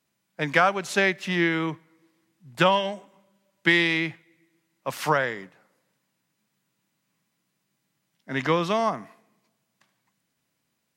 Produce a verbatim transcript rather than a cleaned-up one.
And God would say to you, don't be afraid. And he goes on.